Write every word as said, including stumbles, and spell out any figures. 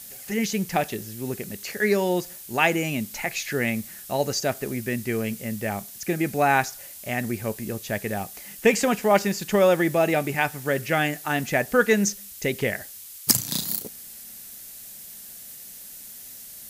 finishing touches as we look at materials, lighting, and texturing, all the stuff that we've been doing in Down. It's going to be a blast, and we hope that you'll check it out. Thanks so much for watching this tutorial, everybody. On behalf of Red Giant, I'm Chad Perkins. Take care.